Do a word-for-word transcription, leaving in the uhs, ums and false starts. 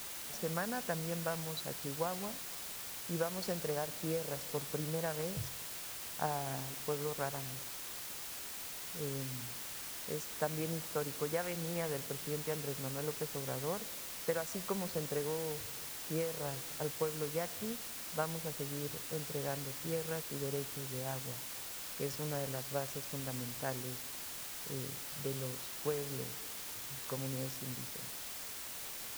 semana también vamos a Chihuahua y vamos a entregar tierras por primera vez al pueblo rarámuri. Eh, es también histórico, ya venía del presidente Andrés Manuel López Obrador, pero así como se entregó tierras al pueblo yaqui, vamos a seguir entregando tierras y derechos de agua, que es una de las bases fundamentales eh, de los pueblos y comunidades indígenas.